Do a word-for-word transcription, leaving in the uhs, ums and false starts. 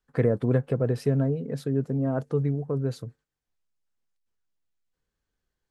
criaturas que aparecían ahí, eso yo tenía hartos dibujos de eso.